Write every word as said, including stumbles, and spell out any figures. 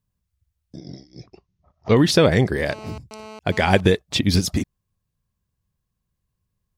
What were you so angry at? A God that chooses people?